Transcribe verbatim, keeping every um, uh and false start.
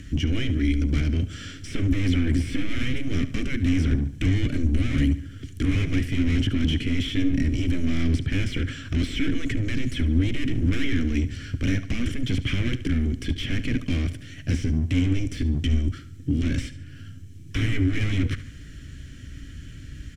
enjoying reading the Bible. Some days are exhilarating, while other days are dull and boring. Throughout my theological education, and even while I was pastor, I was certainly committed to read it regularly, but I often just powered through to check it off as a daily to-do list. I really appreciate